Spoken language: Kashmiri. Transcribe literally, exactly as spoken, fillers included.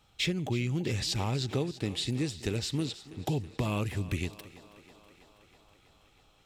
شین گوئی ہند احساس گو تم سندس دلس مز گوٚب بار ہیو بہت۔